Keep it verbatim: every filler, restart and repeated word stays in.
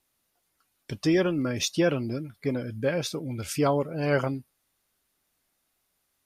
Petearen mei stjerrenden kinne it bêste ûnder fjouwer eagen.